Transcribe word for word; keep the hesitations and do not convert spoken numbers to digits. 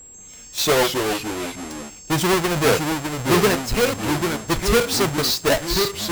So, here's what we're going to do. We're going to take the tips of the sticks.